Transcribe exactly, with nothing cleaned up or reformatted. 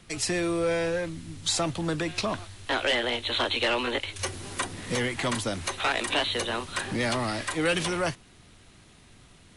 To uh, sample my big clock? Not really, I'd just like to get on with it. Here it comes then. Quite impressive though. Yeah, alright. You ready for the record?